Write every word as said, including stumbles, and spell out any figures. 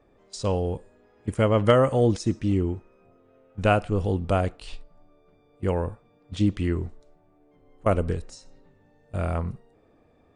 So if you have a very old C P U, that will hold back your G P U quite a bit. Um,